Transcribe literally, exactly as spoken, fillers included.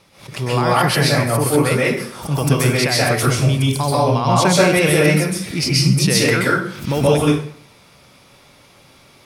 lager zijn dan vorige week, omdat de weekcijfers nog niet allemaal zijn meegerekend, is niet zeker. Mogelijk